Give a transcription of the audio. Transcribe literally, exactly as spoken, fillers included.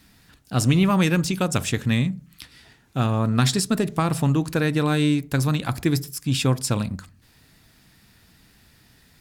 A zmíním vám jeden příklad za všechny. Našli jsme teď pár fondů, které dělají takzvaný aktivistický short selling.